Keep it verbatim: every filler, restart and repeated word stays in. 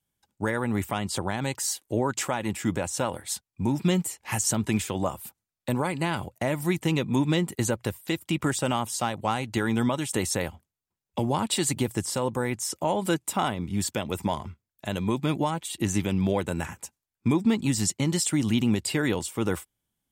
Rare and refined ceramics, or tried and true bestsellers, Movement has something she'll love. And right now, everything at Movement is up to fifty percent off site-wide during their Mother's Day sale. A watch is a gift that celebrates all the time you spent with Mom. And a Movement watch is even more than that. Movement uses industry-leading materials for their